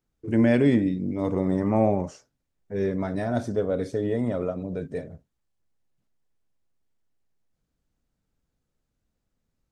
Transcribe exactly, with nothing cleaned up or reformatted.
primero y nos reunimos eh, mañana, si te parece bien, y hablamos del tema.